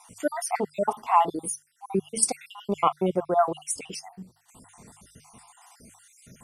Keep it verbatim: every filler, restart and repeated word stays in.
Phyllis and Ralph Patties are used to hang out near the railway station.